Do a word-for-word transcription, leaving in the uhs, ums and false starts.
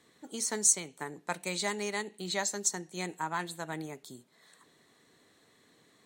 I se'n senten, perquè ja n'eren i ja se'n sentien abans de venir aquí.